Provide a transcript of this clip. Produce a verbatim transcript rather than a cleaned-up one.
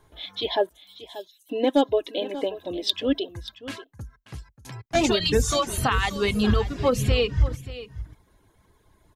She has she has never bought anything for Miss Judy. Actually, it's so sad when you know people say.